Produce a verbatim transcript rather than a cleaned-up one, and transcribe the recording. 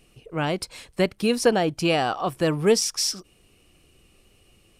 right, that gives an idea of the risks